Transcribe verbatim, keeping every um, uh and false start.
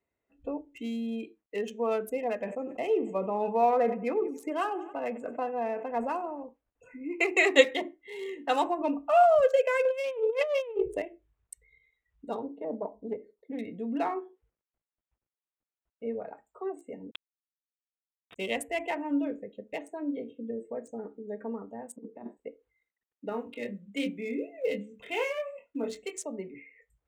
Puis euh, je vais dire à la personne: «Hey, va donc voir la vidéo du tirage par exa par, heu, par hasard». Elles vont faire comme: «Oh, j'ai gagné! Yeah!» Tu sais? Donc heu, bon, j'exclus les doublons. Et voilà, confirme. C'est resté à quarante-deux, fait que personne qui a écrit deux fois de commentaire, c'est parfait. Donc, début, êtes-vous prêts? Moi, je clique sur début.